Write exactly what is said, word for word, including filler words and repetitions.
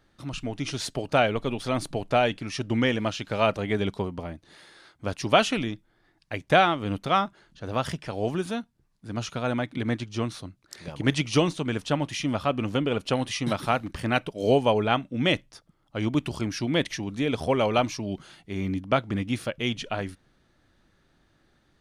משמעותי של ספורטאי, לא כדורסלן ספורטאי, כאילו שדומה למה שקרה הטרגדיה לקובי בריינט. והתשובה שלי הייתה ונותרה שהדבר הכי קרוב לזה, זה מה שקרה למג'יק ג'ונסון. כי מג'יק ג'ונסון ב-אלף תשע מאות תשעים ואחת, בנובמבר אלף תשע מאות תשעים ואחת, מבחינת רוב העולם הוא מת. היו בטוחים שהוא מת, כשהוא הודיע לכל העולם שהוא אה, נדבק בנגיף ה-אייץ' איי וי.